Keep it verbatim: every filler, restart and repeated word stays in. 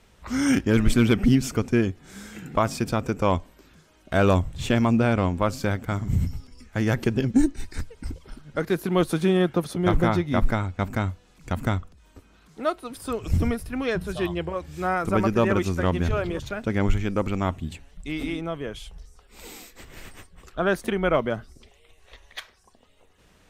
Ja już myślałem, że piwsko, ty. Patrzcie, czaty, to. Elo, siemandero, patrzcie jaka... A jakie dymy? Jak ty streamujesz codziennie, to w sumie kawka, będzie git. Kawka, kawka, kawka. No to w, su w sumie streamuję codziennie, bo na to za będzie dobre, co tak nie wziąłem jeszcze. Tak, ja muszę się dobrze napić. I, i no wiesz. Ale streamy robię.